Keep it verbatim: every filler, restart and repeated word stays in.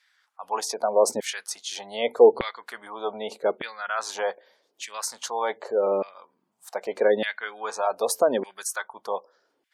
a boli ste tam vlastne všetci, čiže niekoľko ako keby hudobných kapiel naraz, že či vlastne človek v takej krajine ako je ú es á dostane vôbec takúto